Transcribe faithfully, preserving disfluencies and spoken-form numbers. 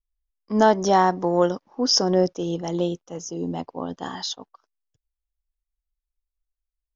Nagyjából huszonöt éve létező megoldások.